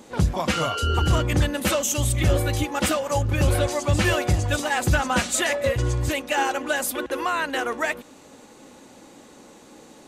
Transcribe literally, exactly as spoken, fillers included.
Fuck up. I'm plugging in them social skills to keep my total bills over a million. The last time I checked it, thank God I'm blessed with the mind that'll wreck.